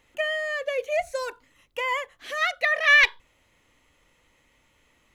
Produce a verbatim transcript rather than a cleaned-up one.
แกในที่สุดแกห้ากะรัต